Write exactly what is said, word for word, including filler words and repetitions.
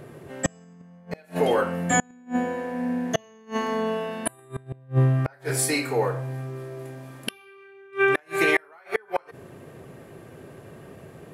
F four. Back to the C chord.